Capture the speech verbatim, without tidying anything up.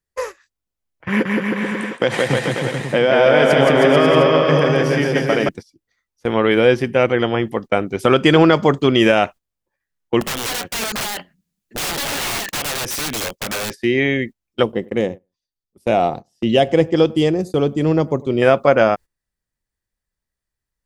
Se me olvidó decir, paréntesis. Se me olvidó decirte la regla más importante. Solo tienes una oportunidad. Culpa para decirlo, para decir lo que crees. O sea, si ya crees que lo tienes, solo tienes una oportunidad para